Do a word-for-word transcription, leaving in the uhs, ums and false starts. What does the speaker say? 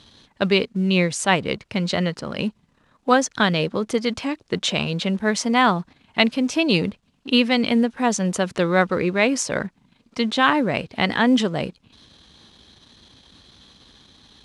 a bit nearsighted congenitally, was unable to detect the change in personnel and continued, even in the presence of the rubber eraser, to gyrate and undulate